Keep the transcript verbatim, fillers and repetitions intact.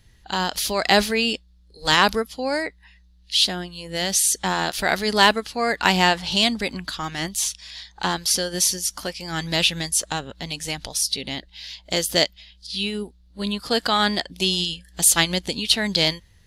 uh, for every lab report, showing you this, uh, for every lab report I have handwritten comments. Um, so this is clicking on measurements of an example student, is that you, when you click on the assignment that you turned in,